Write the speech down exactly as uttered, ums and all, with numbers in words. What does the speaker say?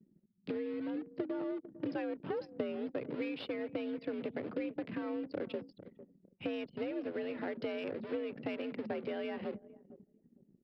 three months ago. So I would post things, like reshare things from different grief accounts, or just, hey, today was a really hard day. It was really exciting because Vidalia had